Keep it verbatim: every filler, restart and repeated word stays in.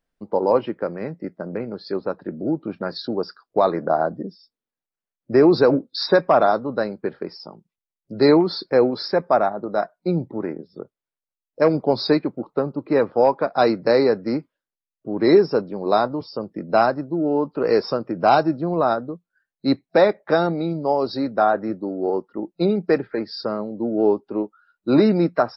ontologicamente e também nos seus atributos, nas suas qualidades, Deus é o separado da imperfeição. Deus é o separado da impureza. É um conceito, portanto, que evoca a ideia de pureza de um lado, santidade do outro, é santidade de um lado e pecaminosidade do outro, imperfeição do outro, limitação